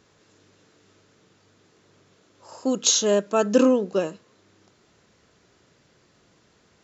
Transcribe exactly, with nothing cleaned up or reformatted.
худшая подруга